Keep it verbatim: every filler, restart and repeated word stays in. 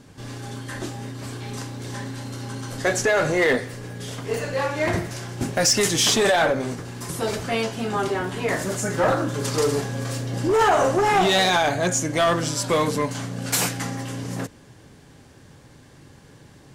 That's down here. Is it down here? That scared the shit out of me. So the fan came on down here. That's the garbage disposal. No way! Yeah, that's the garbage disposal.